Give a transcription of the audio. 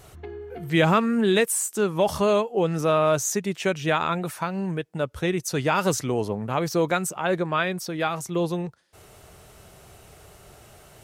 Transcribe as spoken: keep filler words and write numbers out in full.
Wir haben letzte Woche unser City Church Jahr angefangen mit einer Predigt zur Jahreslosung. Da habe ich so ganz allgemein zur Jahreslosung